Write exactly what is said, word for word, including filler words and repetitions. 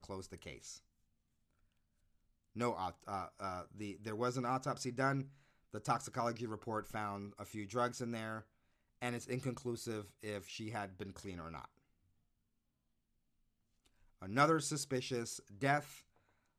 Close the case. No, uh, uh, the there was an autopsy done. The toxicology report found a few drugs in there, and it's inconclusive if she had been clean or not. Another suspicious death.